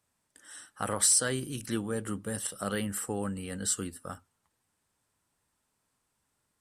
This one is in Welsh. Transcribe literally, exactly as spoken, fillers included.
Arhosai i glywed rhywbeth ar ein ffôn ni yn y swyddfa.